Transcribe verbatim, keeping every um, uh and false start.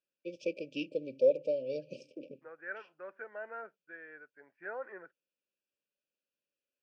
Estoy aquí con mi torta, a ver. Nos dieron dos semanas de detención y nos